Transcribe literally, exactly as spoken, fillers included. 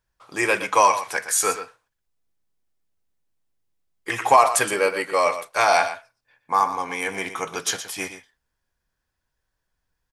L'ira di Cortex. Il quarto è l'ira di Cortex. Eh, mamma mia, mi ricordo certi...